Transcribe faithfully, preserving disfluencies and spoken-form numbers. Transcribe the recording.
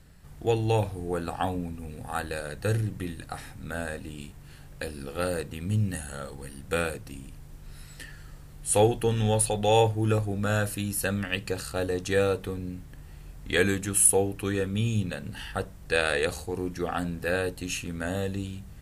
والله هو العون على درب الأحمال الغاد منها والبادي. صوت وصداه لهما في سمعك خلجات يلج الصوت يمينا حتى يخرج عن ذات شمال